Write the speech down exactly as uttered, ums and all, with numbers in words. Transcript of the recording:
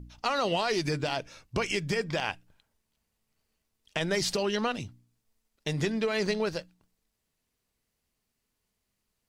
I don't know why you did that, but you did that. And they stole your money and didn't do anything with it.